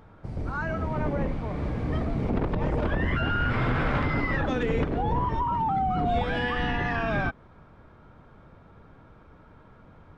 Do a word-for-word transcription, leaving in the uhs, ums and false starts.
I don't know what I'm ready for. Yeah, buddy. Yeah.